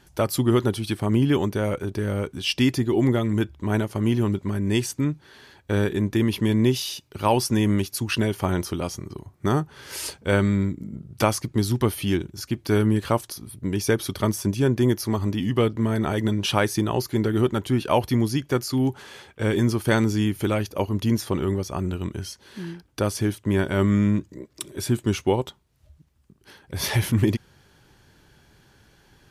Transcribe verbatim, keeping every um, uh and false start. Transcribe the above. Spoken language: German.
Dazu gehört natürlich die Familie und der, der stetige Umgang mit meiner Familie und mit meinen Nächsten, äh, indem ich mir nicht rausnehme, mich zu schnell fallen zu lassen. So, ne? Ähm, das gibt mir super viel. Es gibt äh, mir Kraft, mich selbst zu transzendieren, Dinge zu machen, die über meinen eigenen Scheiß hinausgehen. Da gehört natürlich auch die Musik dazu, äh, insofern sie vielleicht auch im Dienst von irgendwas anderem ist. Mhm. Das hilft mir. Ähm, es hilft mir Sport. Es helfen mir die